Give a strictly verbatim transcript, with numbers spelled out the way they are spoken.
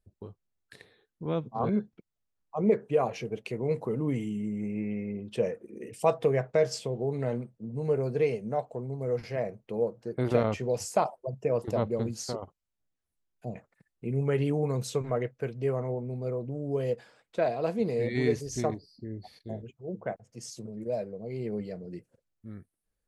A me, a me piace perché comunque lui, cioè, il fatto che ha perso con il numero tre, no col numero cento, te- cioè, Esatto, ci può stare. Quante mi volte fa abbiamo visto pensare. eh, i numeri uno, insomma, che perdevano con il numero due, cioè alla fine Sì, pure sì, sessanta, sì, sì. eh, cioè, comunque è altissimo livello, ma che gli vogliamo dire? Mm.